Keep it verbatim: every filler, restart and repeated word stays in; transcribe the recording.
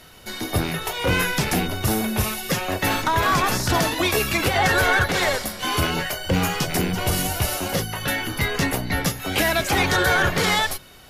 Can I take a little bit?